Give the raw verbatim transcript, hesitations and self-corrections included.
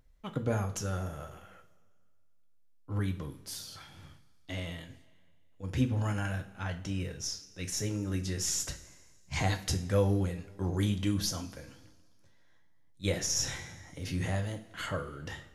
Talk about uh, reboots and when people run out of ideas, they seemingly just have to go and redo something. Yes, if you haven't heard,